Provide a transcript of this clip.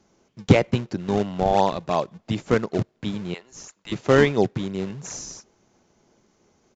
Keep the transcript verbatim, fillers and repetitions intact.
getting to know more about different opinions, differing opinions